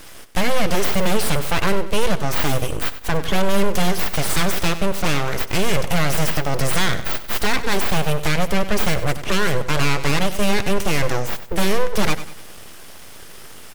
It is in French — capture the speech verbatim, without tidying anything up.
Area destination for unbeatable savings, from premium gifts to self-stamping flowers and irresistible desserts. Start by saving thirty-three percent with Prime on our body care and candles. Then get a